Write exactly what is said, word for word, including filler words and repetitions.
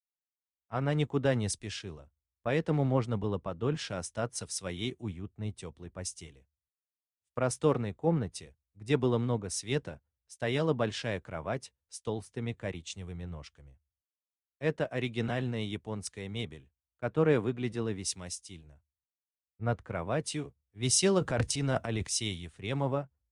Она никуда не спешила, поэтому можно было подольше остаться в своей уютной теплой постели. В просторной комнате, где было много света, стояла большая кровать с толстыми коричневыми ножками. Это оригинальная японская мебель, которая выглядела весьма стильно. Над кроватью висела картина Алексея Ефремова